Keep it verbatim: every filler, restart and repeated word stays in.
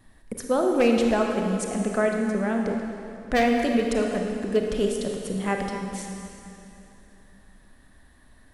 Its well-arranged balconies and the gardens around it apparently betoken the good taste of its inhabitants.